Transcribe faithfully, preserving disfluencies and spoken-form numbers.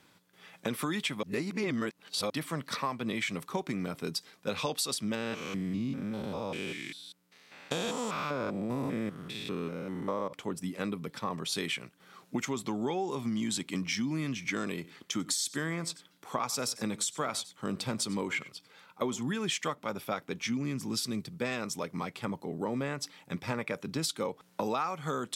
And for each of us, there may be a different combination of coping methods that helps us manage towards the end of the conversation, which was the role of music in Julian's journey to experience, process, and express her intense emotions. I was really struck by the fact that Julian's listening to bands like My Chemical Romance and Panic at the Disco allowed her